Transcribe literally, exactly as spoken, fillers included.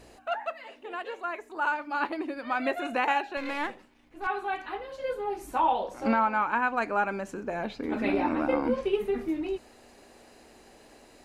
Can I just like slide mine, my Missus Dash in there? Because I was like, I know she doesn't like salt. So. No, no, I have like a lot of Missus Dash. Okay, yeah, I can put these if you need.